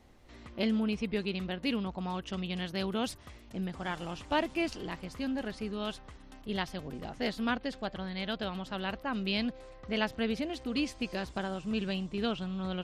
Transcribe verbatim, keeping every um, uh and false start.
El municipio quiere invertir uno coma ocho millones de euros en mejorar los parques, la gestión de residuos y la seguridad. Es martes cuatro de enero, te vamos a hablar también de las previsiones turísticas para dos mil veintidós en uno de los